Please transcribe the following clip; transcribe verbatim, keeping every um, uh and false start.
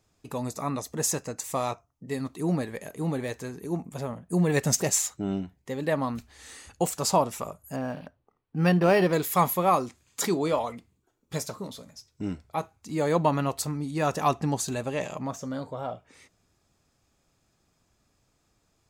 igångest och andas på det sättet för att det är något omedvetet, omedvetet, om, omedveten stress. Mm. Det är väl det man oftast har det för. Eh, men då är det väl framförallt, tror jag, prestationsångest. Mm. Att jag jobbar med något som gör att jag alltid måste leverera. Massa människor här